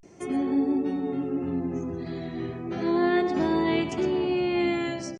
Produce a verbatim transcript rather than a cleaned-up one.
And my tears